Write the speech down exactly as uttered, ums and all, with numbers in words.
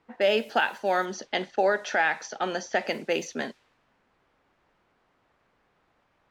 bay platforms and four tracks on the second basement.